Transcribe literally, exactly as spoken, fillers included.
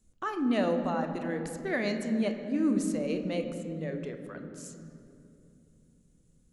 I know by bitter experience, and yet you say it makes no difference.